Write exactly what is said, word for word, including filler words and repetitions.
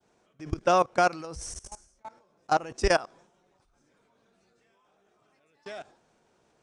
Diputado Carlos Arrechea.